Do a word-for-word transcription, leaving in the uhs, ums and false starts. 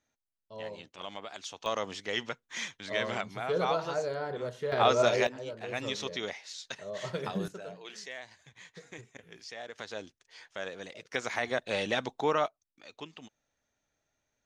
يعني اه. طالما بقى الشطاره مش جايبه مش اه جايبه نشوف همها، لنا بقى حاجه فعاوز يعني بقى شعر عاوز بقى اي حاجه اغني اغني نفهم صوتي يعني. وحش. اه يعني عاوز صوت- اقول شعر شعر فشلت. فلقيت كذا حاجه. آه، لعب الكوره كنت